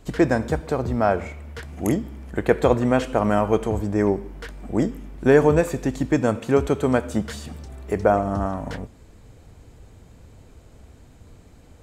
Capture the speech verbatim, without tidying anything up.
Équipé d'un capteur d'image? Oui. Le capteur d'image permet un retour vidéo? Oui. L'aéronef est équipé d'un pilote automatique? Eh ben...